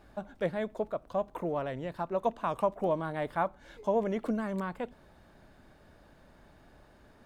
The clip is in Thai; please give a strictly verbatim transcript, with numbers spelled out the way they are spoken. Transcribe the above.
ไปให้คบกับครอบครัวอะไรเงี้ยครับแล้วก็พาครอบครัวมาไงครับเพราะว่าวันนี้คุณนายมาแค่